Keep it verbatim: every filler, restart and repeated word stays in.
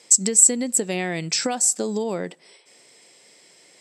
descendants of Aaron, trust the Lord.